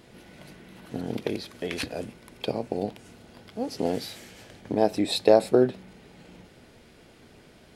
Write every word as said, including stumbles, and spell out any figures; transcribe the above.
And base, base, a double. That's nice. Matthew Stafford.